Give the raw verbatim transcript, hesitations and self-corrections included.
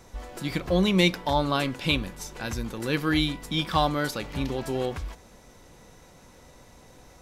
You can only make online payments, as in delivery, e-commerce like Pinduoduo.